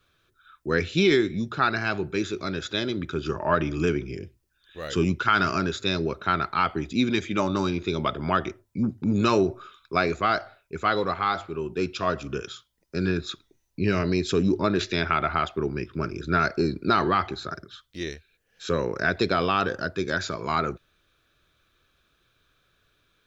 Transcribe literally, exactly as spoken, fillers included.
Where here, you kind of have a basic understanding because you're already living here. Right. So you kind of understand what kind of operates, even if you don't know anything about the market. You, you know, like if I if I go to the hospital, they charge you this, and it's, you know what I mean. So you understand how the hospital makes money. It's not it's not rocket science. Yeah. So I think a lot of I think that's a lot of